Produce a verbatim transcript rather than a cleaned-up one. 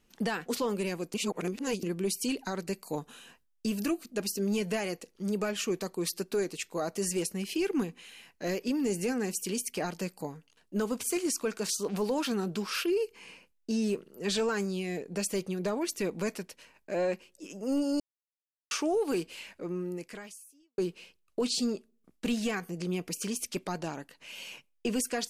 Да, условно говоря, вот еще я люблю стиль ар-деко. И вдруг, допустим, мне дарят небольшую такую статуэточку от известной фирмы, именно сделанная в стилистике ар-деко. Но вы представляете, сколько вложено души и желание доставить мне удовольствие в этот э, дешевый, э, красивый, очень приятный для меня по стилистике подарок. И вы скажете,